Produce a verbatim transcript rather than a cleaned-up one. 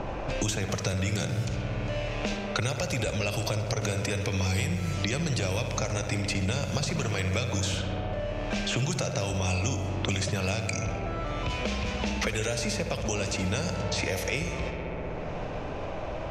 Usai pertandingan, kenapa tidak melakukan pergantian pemain? Dia menjawab karena tim Cina masih bermain bagus. Sungguh tak tahu malu, tulisnya lagi. Federasi Sepak Bola Cina, C F A,